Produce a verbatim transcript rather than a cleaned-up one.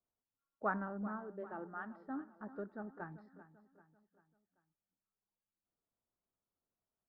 Quan el mal ve d'Almansa, a tots alcança.